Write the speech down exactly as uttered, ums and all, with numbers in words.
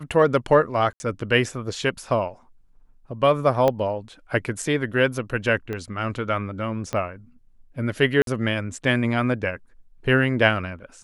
toward the port locks at the base of the ship's hull. Above the hull bulge, I could see the grids of projectors mounted on the dome side, and the figures of men standing on the deck, peering down at us.